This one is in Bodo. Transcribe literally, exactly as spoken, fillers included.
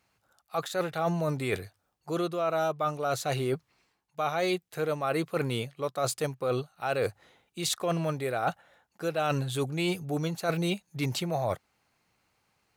अक्षरधाम मन्दिर, गुरुद्वारा बांग्ला साहिब, बाहाइ धोरोमारिफोरनि लटास टेम्पोल आरो इस्कन मन्दिरा गोदान जुगनि बुमिनसारनि दिन्थिमहर।